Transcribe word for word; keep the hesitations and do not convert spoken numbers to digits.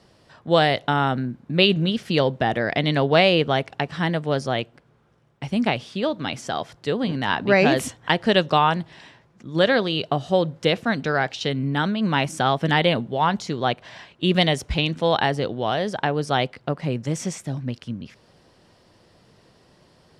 what um, made me feel better. And in a way, like I kind of was like, I think I healed myself doing that, because right. I could have gone literally a whole different direction, numbing myself. And I didn't want to, like, even as painful as it was, I was like, okay, this is still making me